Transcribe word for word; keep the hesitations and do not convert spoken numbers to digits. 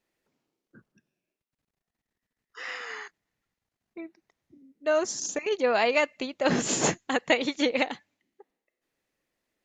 No sé yo, hay gatitos. Hasta ahí llega.